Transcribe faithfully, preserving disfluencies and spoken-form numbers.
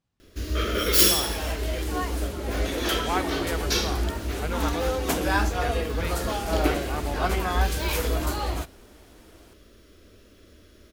Why would we ever stop? I know my mother was asked how they wait. I mean, I asked